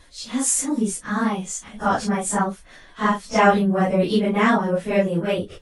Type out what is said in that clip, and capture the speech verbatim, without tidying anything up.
She has Sylvie's eyes, I thought to myself, half doubting whether even now I were fairly awake.